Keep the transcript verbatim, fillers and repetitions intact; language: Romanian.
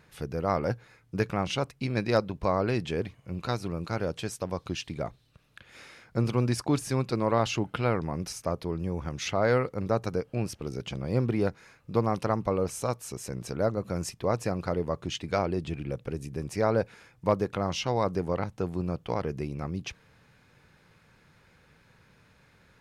federale, declanșat imediat după alegeri, în cazul în care acesta va câștiga. Într-un discurs ținut în orașul Claremont, statul New Hampshire, în data de unsprezece noiembrie, Donald Trump a lăsat să se înțeleagă că în situația în care va câștiga alegerile prezidențiale, va declanșa o adevărată vânătoare de inamici